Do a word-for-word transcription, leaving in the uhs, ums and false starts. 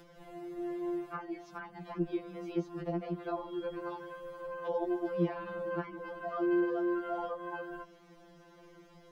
Alles meine Familie, sie ist mit in den Glauben gekommen. Oh ja, mein Bruder.